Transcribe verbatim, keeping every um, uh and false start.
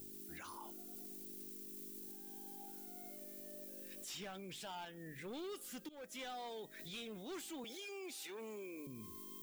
扰。江山如此多娇，引无数英雄